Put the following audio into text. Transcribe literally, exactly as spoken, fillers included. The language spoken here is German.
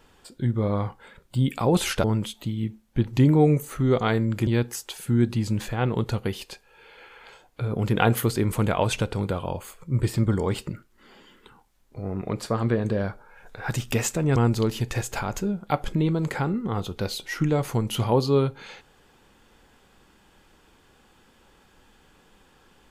über die Ausstattung und die Bedingungen für ein jetzt für diesen Fernunterricht äh, und den Einfluss eben von der Ausstattung darauf ein bisschen beleuchten. Um, und zwar haben wir in der, hatte ich gestern ja, man solche Testate abnehmen kann, also dass Schüler von zu Hause